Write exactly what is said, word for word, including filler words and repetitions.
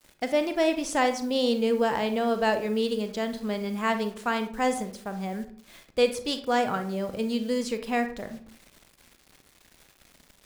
If anybody besides me knew what I know about your meeting a gentleman and having fine presents from him, they'd speak light on you, and you'd lose your character.